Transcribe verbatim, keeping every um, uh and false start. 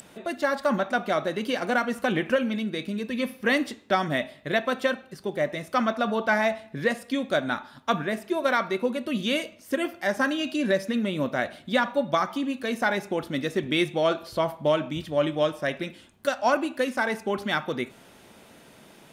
रेपर्चाज का मतलब क्या होता है? देखिए, अगर आप इसका लिटरल मीनिंग देखेंगे तो ये फ्रेंच टर्म है, रेपर्चर इसको कहते हैं। इसका मतलब होता है रेस्क्यू करना। अब रेस्क्यू अगर आप देखोगे तो ये सिर्फ ऐसा नहीं है कि रेसलिंग में ही होता है, ये आपको बाकी भी कई सारे स्पोर्ट्स में, जैसे baseball, softball, beach volleyball, cycling और भी कई सारे स्पोर्ट्स में आपको देख